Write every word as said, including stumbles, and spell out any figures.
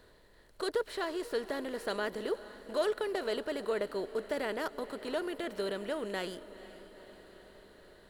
కుతుబ్ షాహీ సుల్తానుల సమాధులు గోల్కొండ వెలుపలి గోడకు ఉత్తరాన ఒక కిలోమీటరు దూరంలో ఉన్నాయి.